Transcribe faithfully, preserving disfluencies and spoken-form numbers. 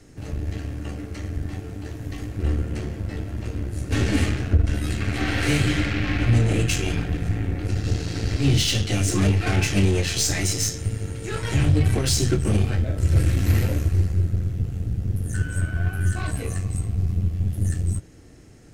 I'm in the atrium. I need to shut down some underground training exercises. And I'll look for a secret room.